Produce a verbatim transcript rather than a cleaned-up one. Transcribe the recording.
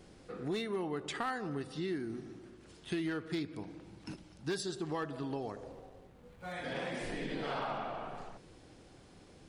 We will return with you to your people. This is the word of the Lord. Thanks be to God.